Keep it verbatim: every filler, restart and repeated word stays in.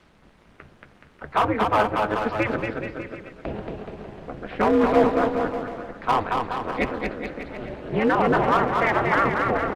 Coming up on the system. The show is over. Come, come, come. You know the monster.